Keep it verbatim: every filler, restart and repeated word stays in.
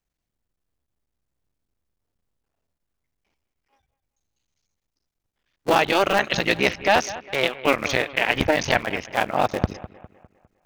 Buah, yo, ran- o sea, yo diez K, eh, bueno, no sé, allí también se llama diez K, ¿no? Hacer